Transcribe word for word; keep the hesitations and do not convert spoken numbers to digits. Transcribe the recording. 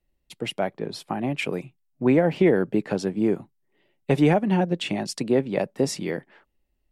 perspectives financially. We are here because of you. If you haven't had the chance to give yet this year,